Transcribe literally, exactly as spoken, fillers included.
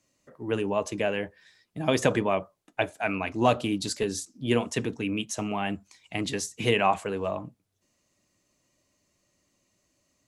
really well together. And I always tell people I, I've, I'm like lucky just because you don't typically meet someone and just hit it off really well.